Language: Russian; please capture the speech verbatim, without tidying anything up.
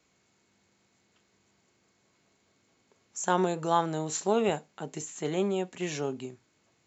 самые главные условия от исцеления прижоги